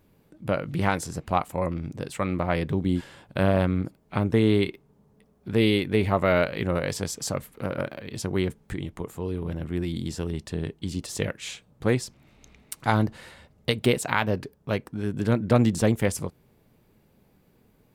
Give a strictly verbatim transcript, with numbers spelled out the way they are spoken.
but Behance is a platform that's run by Adobe, um, and they they they have a you know it's a sort of uh, it's a way of putting your portfolio in a really easily to easy to search place, and it gets added like the, the Dundee Design Festival.